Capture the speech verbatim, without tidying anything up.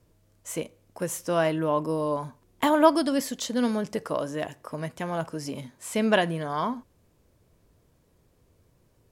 Sì, questo è il luogo... È un luogo dove succedono molte cose, ecco, mettiamola così. Sembra di no.